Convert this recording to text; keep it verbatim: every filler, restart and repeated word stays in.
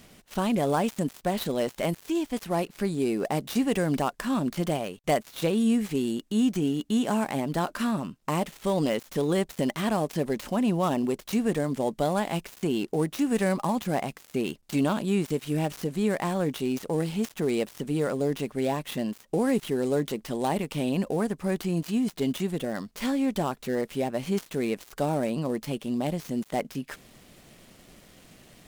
Find a licensed specialist and see if it's right for you at Juvederm dot com today. That's J U V E D E R M dot com. Add fullness to lips in adults over twenty-one with Juvederm Volbella X C or Juvederm Ultra X C. Do not use if you have severe allergies or a history of severe allergic reactions, or if you're allergic to lidocaine or the proteins used in Juvederm. Tell your doctor if you have a history of scarring or taking medicines that decrease